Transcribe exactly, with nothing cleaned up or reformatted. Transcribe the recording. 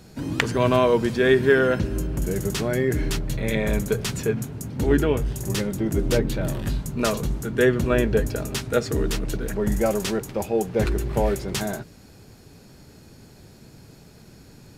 What's going on? O B J here. David Blaine. And to, what are we doing? We're gonna do the deck challenge. No, the David Blaine deck challenge. That's what we're doing today. Where you gotta rip the whole deck of cards in half.